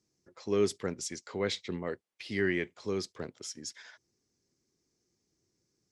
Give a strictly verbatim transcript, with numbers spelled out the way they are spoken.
close parentheses, question mark, period, close parentheses.